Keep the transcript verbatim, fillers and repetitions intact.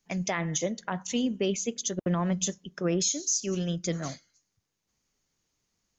and tangent are three basic trigonometric equations you'll need to know.